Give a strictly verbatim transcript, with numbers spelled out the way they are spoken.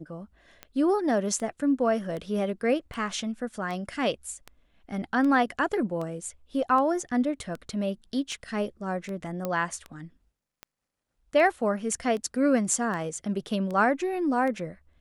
you will notice that from boyhood he had a great passion for flying kites, and unlike other boys, he always undertook to make each kite larger than the last one. Therefore his kites grew in size and became larger and larger,